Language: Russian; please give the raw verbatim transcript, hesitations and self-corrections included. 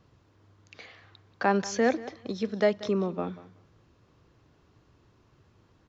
концерт евдокимова